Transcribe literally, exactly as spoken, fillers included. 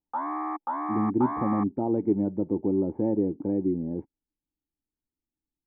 L'ingrippo mentale che mi ha dato quella serie, credimi, è